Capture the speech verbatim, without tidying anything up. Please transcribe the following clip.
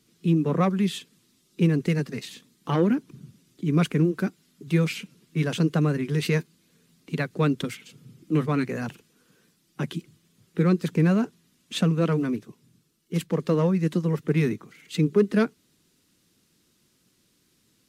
imborrables en Antena tres. Ahora, y más que nunca, Dios y la Santa Madre Iglesia dirá cuántos nos van a quedar aquí. Pero antes que nada, saludar a un amigo. Es portada hoy de todos los periódicos. Se encuentra